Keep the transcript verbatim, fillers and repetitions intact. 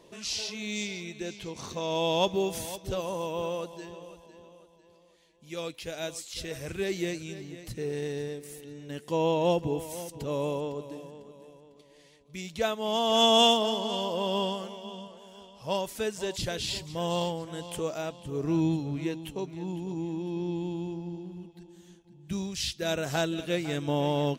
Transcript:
خورشید تو خواب افتاده یا که از چهره این طفل نقاب افتاده. بیگمان حافظ چشمان تو ابروی تو بود، دوش در حلقه ما